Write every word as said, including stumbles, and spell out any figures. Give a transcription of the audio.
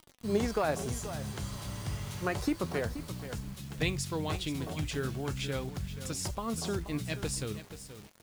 These glasses. Might keep a pair. Thanks for watching the Future of Work show. To sponsor an episode,